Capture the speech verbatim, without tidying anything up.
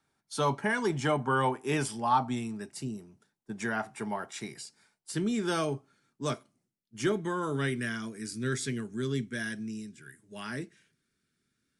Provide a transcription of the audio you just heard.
So apparently Joe Burrow is lobbying the team to draft Ja'Marr Chase. To me, though, look, Joe Burrow right now is nursing a really bad knee injury. Why?